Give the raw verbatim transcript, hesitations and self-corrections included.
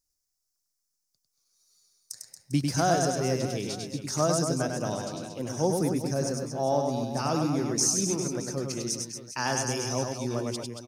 Because of the education, because of the methodology, and hopefully because of all the value you're receiving from the coaches as they help you understand